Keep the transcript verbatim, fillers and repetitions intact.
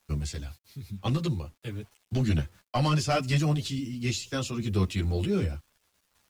mesela. Anladın mı? Evet. Bugüne. Ama hani saat gece on iki geçtikten sonraki dört yirmi oluyor ya.